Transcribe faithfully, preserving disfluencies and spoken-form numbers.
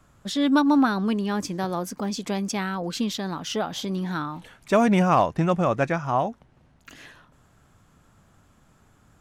我是帮帮忙为您邀请到劳资关系专家吴信生老师，老师您好。嘉惠你好，听众朋友大家好。